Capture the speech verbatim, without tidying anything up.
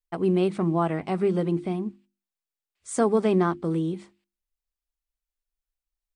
that we made from water every living thing? So will they not believe?